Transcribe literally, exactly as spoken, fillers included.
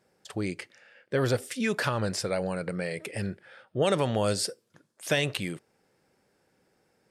week, there was a few comments that I wanted to make. And one of them was, thank you.